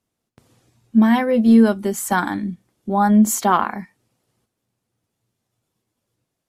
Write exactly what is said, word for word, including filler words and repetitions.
My review of "The Sun", one star.